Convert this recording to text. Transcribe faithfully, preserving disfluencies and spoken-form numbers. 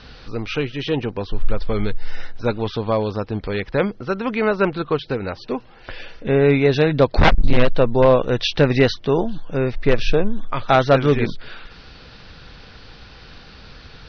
Razem sześćdziesięciu posłów Platformy zagłosowało za tym projektem, za drugim razem tylko czternastu. Jeżeli dokładnie, to było czterdziestu w pierwszym, Ach, a za drugim...